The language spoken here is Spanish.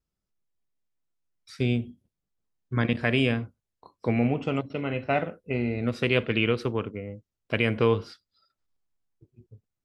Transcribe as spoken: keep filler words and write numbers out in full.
Sí, manejaría. Como mucho no sé manejar, eh, no sería peligroso porque estarían todos.